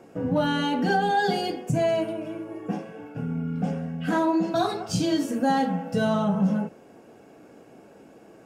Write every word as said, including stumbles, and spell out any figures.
Waggle your tail. How much is that dog?